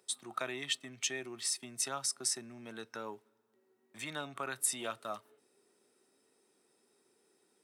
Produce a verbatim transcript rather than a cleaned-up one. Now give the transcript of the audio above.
nostru care ești în ceruri, sfințească-se numele Tău. Vină împărăția Ta.